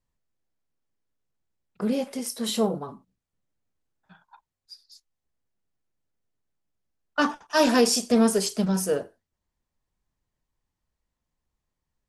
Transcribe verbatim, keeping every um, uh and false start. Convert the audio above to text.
グレーテストショーマン。あ、はいはい、知ってます、知ってます。